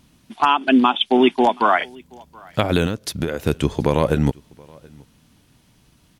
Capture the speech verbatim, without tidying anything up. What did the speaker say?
department must fully cooperate. أعلنت بعثة خبراء الم...